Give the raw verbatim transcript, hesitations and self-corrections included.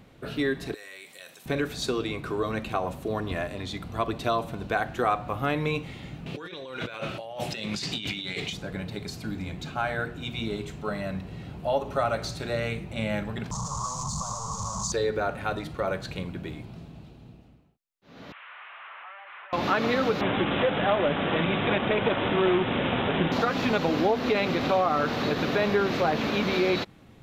We're here today at the Fender facility in Corona, California, and as you can probably tell from the backdrop behind me, we're going to learn about all things E V H. They're going to take us through the entire E V H brand, all the products today, and we're going to say about how these products came to be. So I'm here with Mister Chip Ellis, and he's going to take us through the construction of a Wolfgang guitar at the Fender slash E V H